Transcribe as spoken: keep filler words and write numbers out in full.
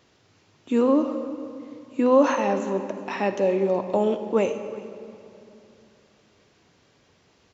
You, you have had your own way.